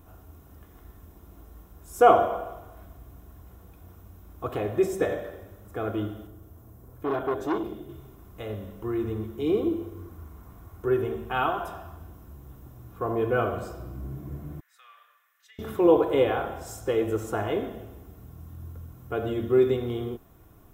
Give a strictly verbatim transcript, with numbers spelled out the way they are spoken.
So, okay, this step is gonna be fill up your cheek and breathing in, breathing out from your nose. So, cheek full of air stays the same, but you're breathing in